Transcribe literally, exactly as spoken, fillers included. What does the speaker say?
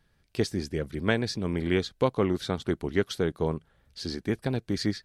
Και στις διαβριμένες συνομιλίες που ακολούθησαν στο Υπουργείο Εξωτερικών συζητήθηκαν επίσης